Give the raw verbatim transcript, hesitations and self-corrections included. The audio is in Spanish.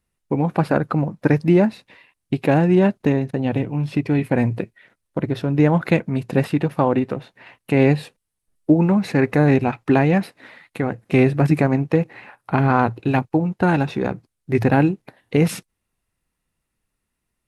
Podemos pasar como tres días y cada día te enseñaré un sitio diferente, porque son, digamos que, mis tres sitios favoritos, que es uno cerca de las playas, que, va- que es básicamente a la punta de la ciudad. Literal, es